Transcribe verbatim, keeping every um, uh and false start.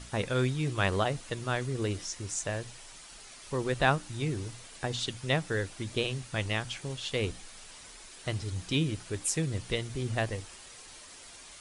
"I owe you my life and my release," he said, "for without you I should never have regained my natural shape, and indeed would soon have been beheaded."